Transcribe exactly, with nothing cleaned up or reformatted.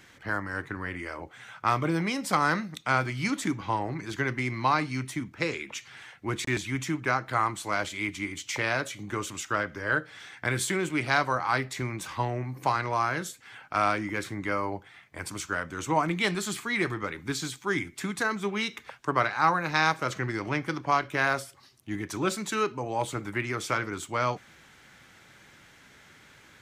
Para-American Radio. Um, but in the meantime, uh, the YouTube home is going to be my YouTube page, which is youtube.com slash AGHchats. You can go subscribe there. And as soon as we have our iTunes home finalized, uh, you guys can go and subscribe there as well. And again, this is free to everybody. This is free. Two times a week for about an hour and a half. That's going to be the link of the podcast. You get to listen to it, but we'll also have the video side of it as well.